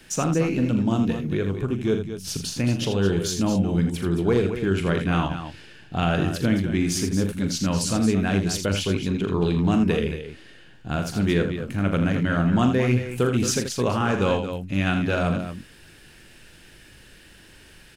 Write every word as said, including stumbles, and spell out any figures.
Sunday into Monday, we have a pretty good substantial area of snow moving through. The way it appears right now, uh, it's going to be significant snow Sunday night, especially into early Monday. Uh, it's going to be a, a kind of a nightmare on Monday. thirty-six for the high, though, and um,